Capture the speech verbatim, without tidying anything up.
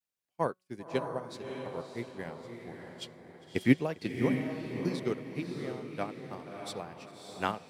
part through the generosity of our Patreon supporters. If you'd like to join us, please go to patreon dot com slash not